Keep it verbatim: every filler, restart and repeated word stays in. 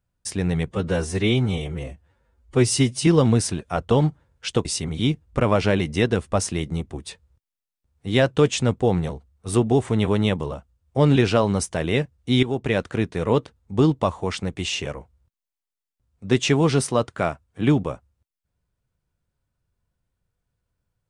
мысленными подозрениями посетила мысль о том, что семьи провожали деда в последний путь. Я точно помнил, зубов у него не было, он лежал на столе, и его приоткрытый рот был похож на пещеру. «Да чего же сладка, Люба?»